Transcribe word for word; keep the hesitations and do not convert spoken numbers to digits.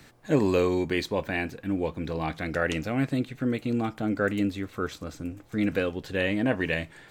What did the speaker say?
Hello, baseball fans, and welcome to Locked On Guardians. I want to thank you for making Locked On Guardians your first listen, free and available today and every day.